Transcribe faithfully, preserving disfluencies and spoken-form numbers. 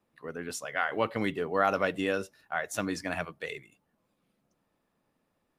where they're just like, all right, what can we do? We're out of ideas. All right, somebody's going to have a baby.